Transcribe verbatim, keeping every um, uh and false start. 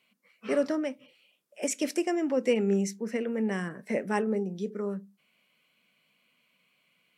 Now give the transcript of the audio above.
Και ρωτώ με, ε, σκεφτήκαμε ποτέ εμείς που θέλουμε να βάλουμε την Κύπρο